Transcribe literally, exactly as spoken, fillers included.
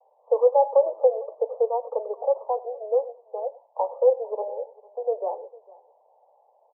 Ce retard polyphonique se présente comme le compte-rendu d'une audition en treize journées inégales.